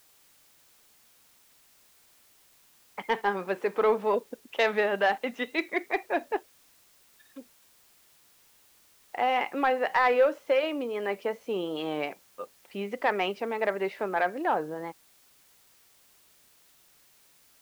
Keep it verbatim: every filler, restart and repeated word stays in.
Você provou que é verdade. É, mas aí eu sei, menina, que assim, é, fisicamente a minha gravidez foi maravilhosa, né?